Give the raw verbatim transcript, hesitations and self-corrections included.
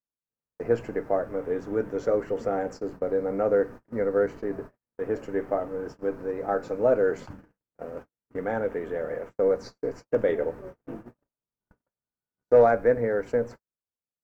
the history department is with the social sciences, but in another university, the, the history department is with the arts and letters, uh, humanities area. So it's it's debatable. So I've been here since